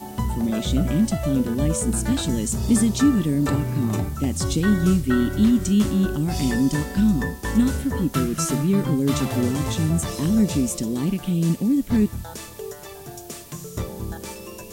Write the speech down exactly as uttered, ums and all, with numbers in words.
information and to find a licensed specialist, visit Juvederm dot com. That's J U V E D E R M dot com. Not for people with severe allergic reactions, allergies to lidocaine, or the protein.